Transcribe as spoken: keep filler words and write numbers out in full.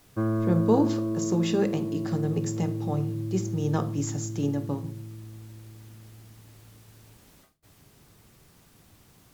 From both a social and economic standpoint, this may not be sustainable.